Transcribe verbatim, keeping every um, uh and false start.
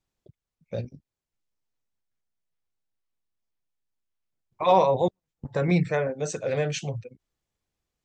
فاهم؟ اه هم مهتمين فعلا، الناس الاغنياء مش مهتمين.